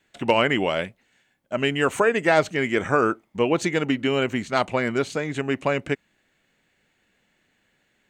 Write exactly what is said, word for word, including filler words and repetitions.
basketball anyway. I mean, you're afraid a guy's going to get hurt, but what's he going to be doing if he's not playing this thing? He's going to be playing pick.